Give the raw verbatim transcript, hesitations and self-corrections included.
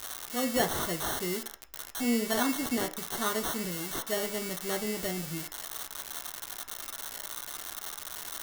"Why's that?" said Sue, hanging round his neck with childish indolence rather than with loving abandonment.